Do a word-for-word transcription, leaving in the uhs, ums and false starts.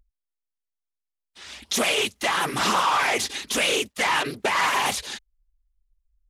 Treat them hard, treat them bad.